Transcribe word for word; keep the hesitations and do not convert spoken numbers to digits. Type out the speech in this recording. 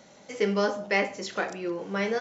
symbols best describe you minus